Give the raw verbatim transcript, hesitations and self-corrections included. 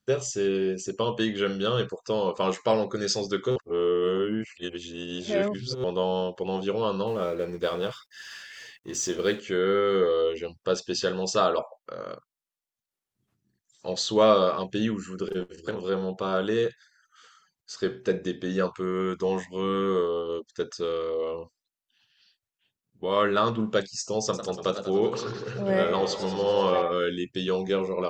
Terre, c'est c'est pas un pays que j'aime bien et pourtant, enfin, je parle en connaissance de cause. Euh, j'y j'y- j'ai Ouais, vécu pendant pendant environ un an là, l'année dernière et c'est vrai que euh, j'aime pas spécialement ça. Alors, euh, en soi, un pays où je voudrais vraiment vraiment pas aller serait peut-être des pays un peu dangereux, euh, peut-être euh, bon, l'Inde ou le Pakistan, ça me tente pas trop. Là, là, en ouais, ce moment, euh, les pays en guerre, genre la